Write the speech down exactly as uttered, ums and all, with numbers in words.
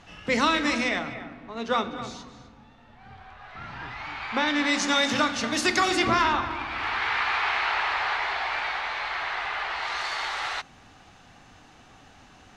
Behind me here, on the drums, man who needs no introduction, Mister Cozy Powell.